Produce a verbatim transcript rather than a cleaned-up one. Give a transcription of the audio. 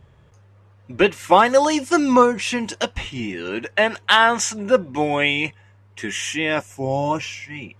But finally the merchant appeared and asked the boy to share four sheep.